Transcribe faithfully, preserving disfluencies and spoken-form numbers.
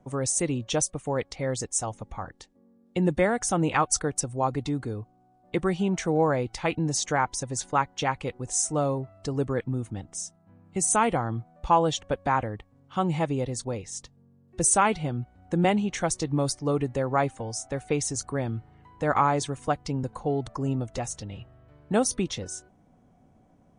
over a city just before it tears itself apart. In the barracks on the outskirts of Ouagadougou, Ibrahim Traoré tightened the straps of his flak jacket with slow, deliberate movements. His sidearm, polished but battered, hung heavy at his waist. Beside him, the men he trusted most loaded their rifles, their faces grim, their eyes reflecting the cold gleam of destiny. No speeches.